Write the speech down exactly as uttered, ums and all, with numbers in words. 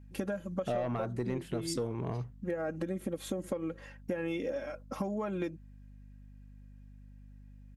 كده بشر اه برضه معدلين بي في بي نفسهم اه. بيعدلين في نفسهم. فال يعني آه، هو اللي